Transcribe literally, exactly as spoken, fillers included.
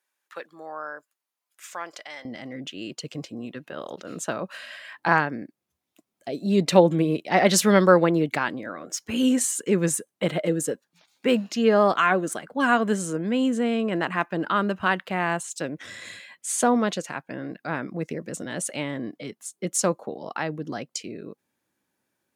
put more front end energy to continue to build. And so um, you told me, I, I just remember when you had gotten your own space, it was, it, it was a big deal. I was like, wow, this is amazing. And that happened on the podcast, and so much has happened um, with your business, and it's, it's so cool. I would like to